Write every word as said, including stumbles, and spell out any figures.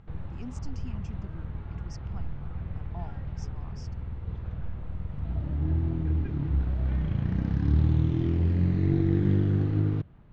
The instant he entered the room, it was plain that all was lost.